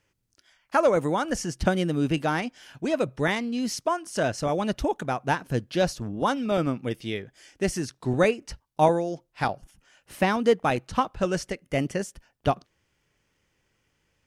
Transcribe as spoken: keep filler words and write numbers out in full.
Hello everyone, this is Tony the Movie Guy. We have a brand new sponsor, so I want to talk about that for just one moment with you. This is Great Oral Health, founded by top holistic dentist Doctor